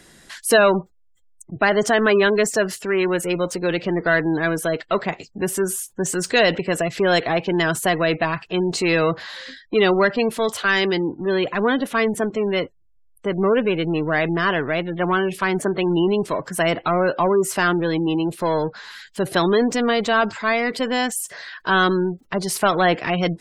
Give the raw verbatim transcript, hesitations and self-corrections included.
So by the time my youngest of three was able to go to kindergarten, I was like, okay, this is this is good because I feel like I can now segue back into, you know, working full time. And really, I wanted to find something that that motivated me where I mattered, right? And I wanted to find something meaningful because I had al- always found really meaningful fulfillment in my job prior to this. Um, I just felt like I had